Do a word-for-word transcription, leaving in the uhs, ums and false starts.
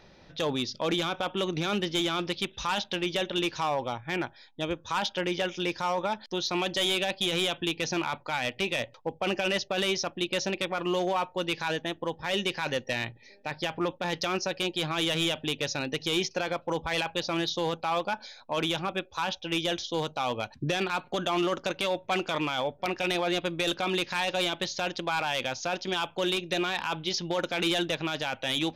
चौबीस। और यहाँ पे आप लोग ध्यान दीजिए, यहाँ देखिए फास्ट रिजल्ट लिखा होगा, है ना, यहाँ पे फास्ट रिजल्ट लिखा होगा तो समझ जाइएगा कि यही एप्लीकेशन आपका है। ठीक है, ओपन करने से पहले इस एप्लीकेशन के एक बार लोगो आपको दिखा देते हैं, प्रोफाइल दिखा देते हैं, ताकि आप लोग पहचान सकें कि हाँ यही एप्लीकेशन है। देखिए इस तरह का प्रोफाइल आपके सामने शो होता होगा और यहाँ पे फास्ट रिजल्ट शो होता होगा। देन आपको डाउनलोड करके ओपन करना है। ओपन करने के बाद यहाँ पे वेलकम लिखा आएगा, यहाँ पे सर्च बार आएगा, सर्च में आपको लिख देना है आप जिस बोर्ड का रिजल्ट देखना चाहते हैं,